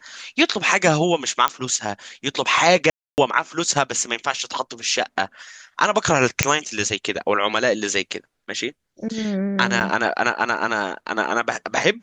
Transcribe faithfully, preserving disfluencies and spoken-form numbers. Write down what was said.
يطلب حاجه هو مش معاه فلوسها، يطلب حاجه هو معاه فلوسها بس ما ينفعش تتحط في الشقه. انا بكره الكلاينت اللي زي كده او العملاء اللي زي كده. ماشي. انا مم. انا انا انا انا انا انا بح- بحب